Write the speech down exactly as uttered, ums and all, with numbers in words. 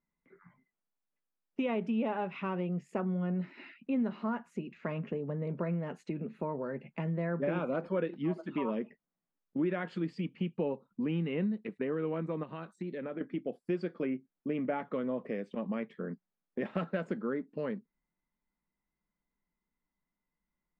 the idea of having someone in the hot seat, frankly, when they bring that student forward, and they're yeah, that's what it used to be like. We'd actually see people lean in if they were the ones on the hot seat, and other people physically lean back going, okay, it's not my turn. Yeah, that's a great point.